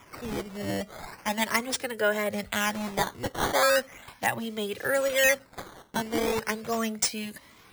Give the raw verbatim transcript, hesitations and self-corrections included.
And, and then I'm just going to go ahead and add in that mixture that we made earlier. And then I'm going to